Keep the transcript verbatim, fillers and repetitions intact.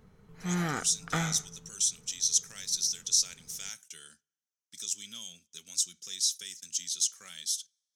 one hundred percent does, but the person of Jesus Christ is their deciding factor, because we know that once we place faith in Jesus Christ,